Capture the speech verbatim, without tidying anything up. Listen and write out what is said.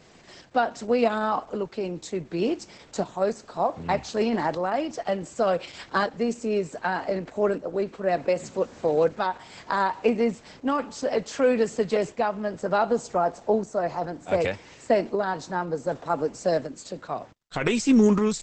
But we are looking to bid to host COP mm. actually in Adelaide, and so uh, this is uh, important that we put our best foot forward. But uh, it is not uh, true to suggest governments of other stripes also haven't sent, okay. sent large numbers of public servants to COP.